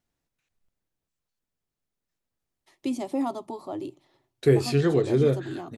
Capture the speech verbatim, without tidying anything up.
并且非常的不合理。对，然后其实你觉得是我觉得怎么样？